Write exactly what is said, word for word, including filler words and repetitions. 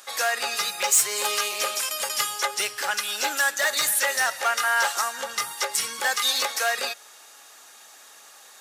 गरीबी से देखनी नजर से अपना हम जिंदगी करी